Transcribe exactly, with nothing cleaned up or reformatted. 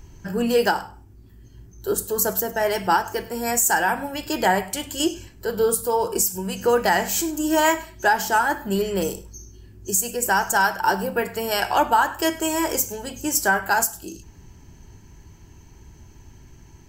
भूलिएगा। दोस्तों सबसे पहले बात करते हैं सालार मूवी के डायरेक्टर की। तो दोस्तों इस मूवी को डायरेक्शन दी है प्रशांत नील ने। इसी के साथ साथ आगे बढ़ते हैं और बात करते हैं इस मूवी की स्टार कास्ट की।